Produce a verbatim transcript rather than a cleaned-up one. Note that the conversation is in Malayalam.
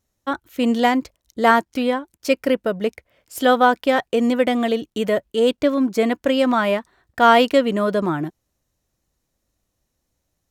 Finland, Latvia, check republic, Slovakia എന്നിവിടങ്ങളിൽ ഇത് ഏറ്റവും ജനപ്രിയമായ കായിക വിനോദമാണ്.